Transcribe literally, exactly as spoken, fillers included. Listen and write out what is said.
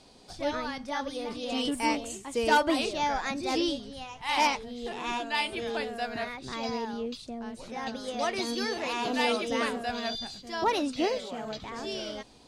on W G X C. W show on W G X C. ninety point seven F M. My radio show. What is your radio? ninety point seven F M. What is your show about?